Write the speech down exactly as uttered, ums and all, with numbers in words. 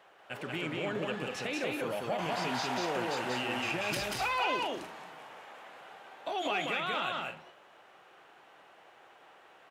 After being born with a potato for a harness in sports where you just... Oh! Oh my God!